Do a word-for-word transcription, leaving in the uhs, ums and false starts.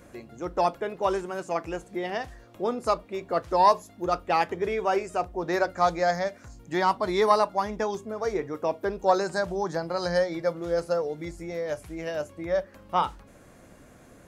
जो top ten college मैंने shortlist किए हैं उन सब की कट ऑफ्स पूरा कैटेगरी वाइज आपको दे रखा गया है। जो यहाँ पर ये वाला पॉइंट है उसमें वही है, जो टॉप टेन कॉलेज है वो जनरल है, ईडब्ल्यूएस है, ओबीसी है, एससी है, एसटी है। हाँ,